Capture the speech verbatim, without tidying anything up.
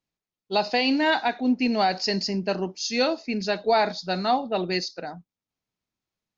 La feina ha continuat sense interrupció fins a quarts de nou del vespre.